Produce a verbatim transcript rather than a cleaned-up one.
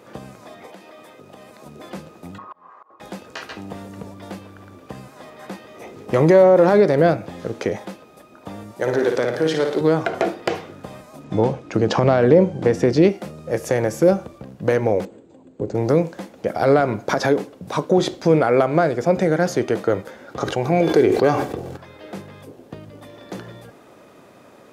연결을 하게 되면 이렇게 연결됐다는 표시가 뜨고요. 뭐 저기 전화 알림, 메시지, 에스엔에스, 메모 뭐 등등 알람, 바, 자, 받고 싶은 알람만 이렇게 선택을 할 수 있게끔 각종 항목들이 있고요.